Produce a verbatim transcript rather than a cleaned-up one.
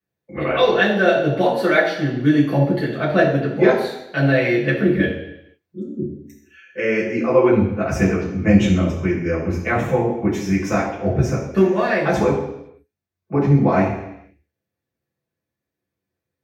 Right. Oh, and the, the bots are actually really competent. I played with the bots, yeah. and they, they're pretty good. Uh, the other one that I said I was mentioned that I was playing there was Earthfall, which is the exact opposite. But why? That's what. What do you mean why?